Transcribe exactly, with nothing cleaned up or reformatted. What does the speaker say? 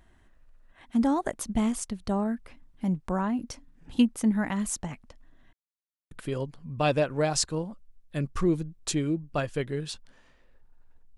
And all that's best of dark and bright meets in her aspect. By that rascal, and proved too by figures,